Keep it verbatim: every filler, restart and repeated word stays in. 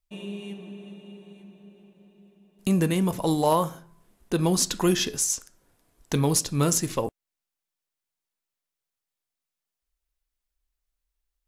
In the name of Allah, the most gracious, the most merciful.